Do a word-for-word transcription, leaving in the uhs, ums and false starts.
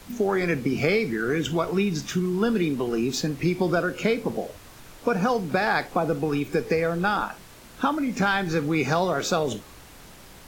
Oriented behavior is what leads to limiting beliefs in people that are capable, but held back by the belief that they are not. How many times have we held ourselves